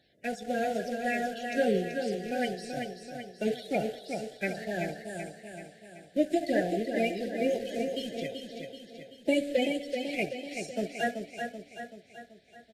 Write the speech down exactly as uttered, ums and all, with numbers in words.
as well as large droves of livestock, both crops and herds. With the dough they had brought from Egypt, they baked cakes of